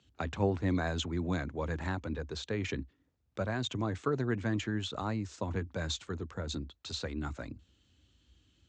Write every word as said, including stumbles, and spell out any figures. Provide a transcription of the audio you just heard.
I told him as we went what had happened at the station, but as to my further adventures, I thought it best for the present to say nothing.